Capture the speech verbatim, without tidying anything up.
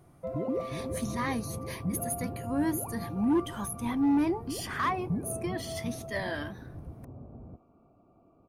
Vielleicht ist es der größte Mythos der Menschheitsgeschichte.